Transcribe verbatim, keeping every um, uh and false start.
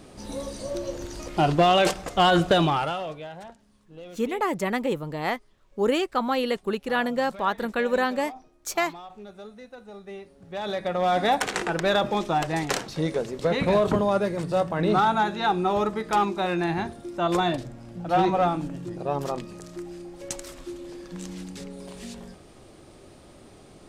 என்னடா ஜனங்க இவங்க ஒரே கம்மாயில குளிக்கிறானுங்க, பாத்திரம் கழுவுறாங்க. ச்சே. आपने जल्दी तो जल्दी ब्याह ले कटवा के और बेरा पहुंचा देंगे. ठीक है जी. बैठो और बनवा दे के चाय पानी. ना ना जी, हम और भी काम करने हैं. चलना है. राम राम जी. राम राम जी.